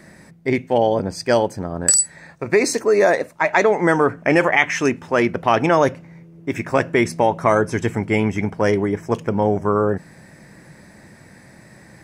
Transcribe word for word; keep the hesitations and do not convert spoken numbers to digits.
eight ball and a skeleton on it. But basically, uh, if I, I don't remember, I never actually played the Pog. You know, like, if you collect baseball cards, there's different games you can play where you flip them over.